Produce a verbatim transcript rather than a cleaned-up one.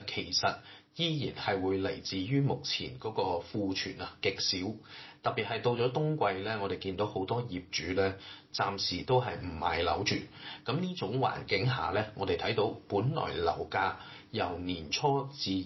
其實依然係會嚟自於目前嗰個庫存啊極少，特別係到咗冬季咧，我哋見到好多業主咧暫時都係唔賣樓住。咁呢種環境下咧，我哋睇到本來樓價由年初至